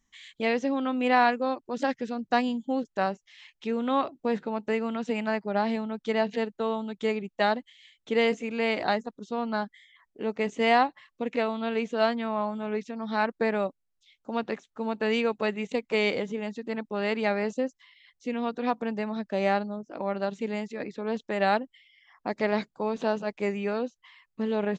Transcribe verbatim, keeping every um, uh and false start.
Y a veces uno mira algo, cosas que son tan injustas, que uno, pues como te digo, uno se llena de coraje, uno quiere hacer todo, uno quiere gritar, quiere decirle a esa persona lo que sea, porque a uno le hizo daño, a uno lo hizo enojar, pero como te, ex- como te digo, pues dice que el silencio tiene poder y a veces si nosotros aprendemos a callarnos, a guardar silencio y solo esperar a que las cosas, a que Dios pues lo